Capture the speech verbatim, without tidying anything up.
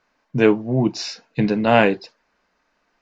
The woods in the night.